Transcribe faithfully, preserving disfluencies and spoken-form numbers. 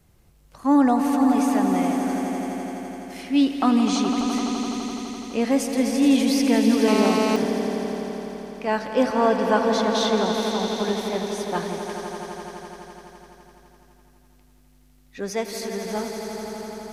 Prends l'enfant et sa mère, fuis en Égypte, et restes-y jusqu'à nouvel ordre, car Hérode va rechercher l'enfant pour le faire disparaître. Joseph se leva